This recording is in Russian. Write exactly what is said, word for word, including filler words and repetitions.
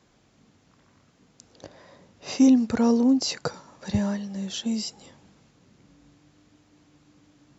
фильм про лунтика в реальной жизни